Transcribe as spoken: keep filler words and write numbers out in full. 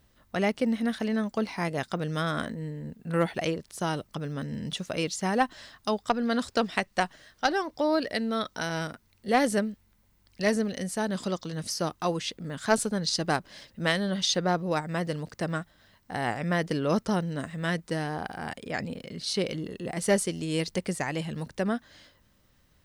ولكن نحن خلينا نقول حاجة قبل ما نروح لأي اتصال، قبل ما نشوف أي رسالة، أو قبل ما نختم حتى. خلينا نقول إنه آه لازم لازم الإنسان يخلق لنفسه، أو خاصة الشباب، بما أنه الشباب هو عماد المجتمع، آه عماد الوطن، عماد آه يعني الشيء الأساسي اللي يرتكز عليه المجتمع.